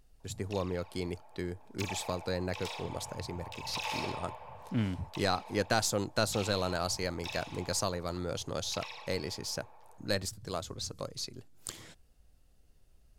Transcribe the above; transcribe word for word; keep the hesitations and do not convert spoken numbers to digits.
Tietysti huomio kiinnittyy Yhdysvaltojen näkökulmasta esimerkiksi Kiinaan. Mm. Ja, ja tässä, on, tässä on sellainen asia, minkä, minkä Sullivan myös noissa eilisissä lehdistötilaisuudessa toi esille.